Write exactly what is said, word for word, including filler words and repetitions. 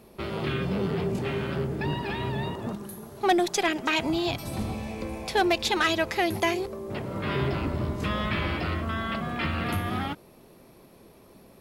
មនុស្សច្រើនបែបនេះធ្វើមិនខ្ញុំអាចរកឃើញទៅ